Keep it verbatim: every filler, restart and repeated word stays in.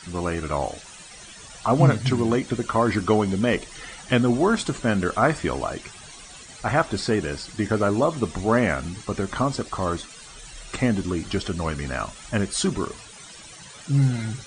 relate at all. I want mm-hmm. it to relate to the cars you're going to make. And the worst offender, I feel like, I have to say this, because I love the brand, but their concept cars, candidly, just annoy me now. And it's Subaru. Mm.